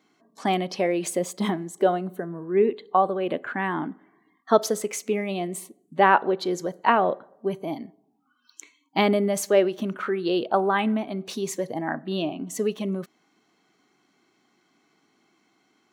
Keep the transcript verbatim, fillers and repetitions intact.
planetary systems, going from root all the way to crown, helps us experience that which is without within. And in this way, we can create alignment and peace within our being, so we can move